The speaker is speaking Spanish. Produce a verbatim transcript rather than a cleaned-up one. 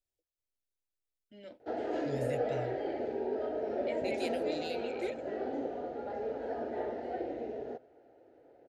No. No es de pan. ¿Es ¿Y de tiene un fruta? límite?